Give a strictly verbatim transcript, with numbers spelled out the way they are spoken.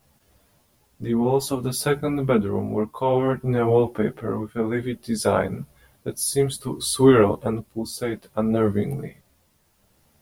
The walls of the second bedroom were covered in a wallpaper with a livid design that seems to swirl and pulsate unnervingly.